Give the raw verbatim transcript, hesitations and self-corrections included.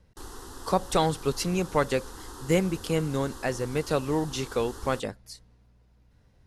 Coptown's plutonium project then became known as the Metallurgical Project.